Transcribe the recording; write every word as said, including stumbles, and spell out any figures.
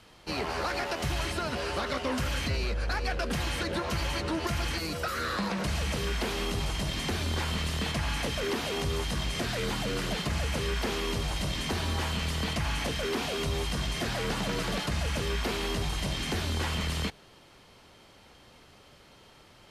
I got the poison, I got the remedy, I got the pulsing terrific remedy. Ah!